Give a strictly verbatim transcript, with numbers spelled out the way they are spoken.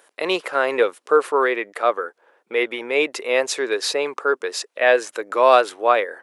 Any kind of perforated cover may be made to answer the same purpose as the gauze wire.